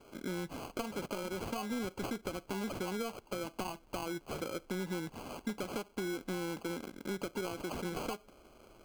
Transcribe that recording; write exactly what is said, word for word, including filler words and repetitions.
Kansallisgalleriassa on niin, että kysyttävät, että museon johtaja päättää itse, että mihin, mitä sopii, niin kuin, mitä tilaisuus sinne sopii.